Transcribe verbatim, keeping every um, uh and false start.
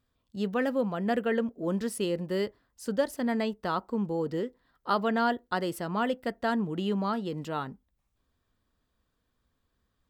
இவ்வளவு மன்னர்களும் ஒன்று சேர்ந்து சுதர்சனனைத் தாக்கும்போது அவனால் அதை சமாளிக்கத்தான் முடியுமா என்றான்.